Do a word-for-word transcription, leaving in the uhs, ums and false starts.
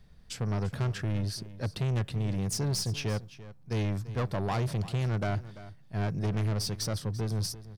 from other countries obtain their Canadian citizenship. They've built a life in Canada. Uh, they may have a successful business